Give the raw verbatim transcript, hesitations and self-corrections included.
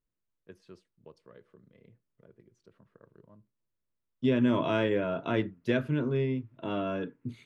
It's just what's right for me, but I think it's different for everyone. Yeah, no, I uh, I definitely uh,